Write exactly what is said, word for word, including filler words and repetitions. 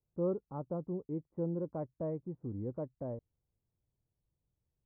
तर आतां तूं एक चंद्र काडटाय की सूर्य काडटाय?